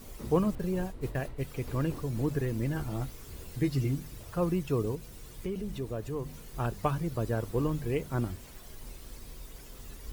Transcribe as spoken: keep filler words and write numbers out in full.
ᱯᱚᱱᱚᱛ ᱨᱮᱭᱟᱜ ᱮᱴᱟᱜ ᱮᱴᱠᱮᱴᱚᱬᱮ ᱠᱚ ᱢᱩᱫᱽᱨᱮ ᱢᱮᱱᱟᱜᱼᱟ ᱵᱤᱡᱽᱞᱤ, ᱠᱟᱹᱣᱰᱤ ᱡᱳᱲᱳ, ᱴᱮᱞᱤ ᱡᱳᱜᱟᱡᱳᱜᱽ ᱟᱨ ᱵᱟᱦᱨᱮ ᱵᱟᱡᱟᱨ ᱵᱚᱞᱚᱱ ᱨᱮ ᱟᱱᱟᱴ ᱾